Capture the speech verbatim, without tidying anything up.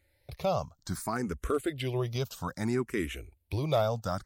Com to find the perfect jewelry gift for any occasion. Blue Nile dot com